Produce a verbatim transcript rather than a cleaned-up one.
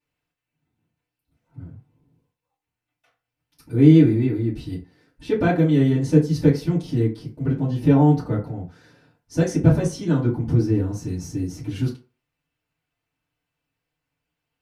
Oui, oui, oui, oui. Et puis, je sais pas, comme il y, a il y a une satisfaction qui est, qui est complètement différente, quoi. Quand... C'est vrai que c'est pas facile hein, de composer. Hein. C'est c'est- c'est quelque chose